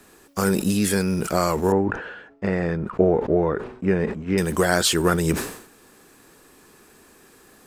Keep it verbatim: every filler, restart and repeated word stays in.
uneven uh, road, and or or you're you're in the grass, you're running your